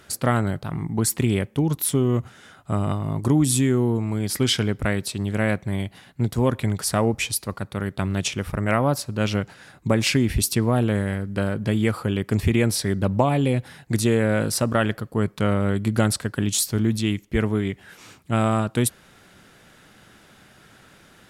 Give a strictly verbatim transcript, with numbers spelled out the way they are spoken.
страны там быстрее Турцию, Грузию, мы слышали про эти невероятные нетворкинг-сообщества, которые там начали формироваться, даже большие фестивали до, доехали, конференции до Бали, где собрали какое-то гигантское количество людей впервые. То есть